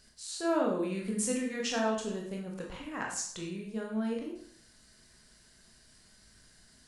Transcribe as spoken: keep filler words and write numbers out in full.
So, you consider your childhood a thing of the past, do you, young lady?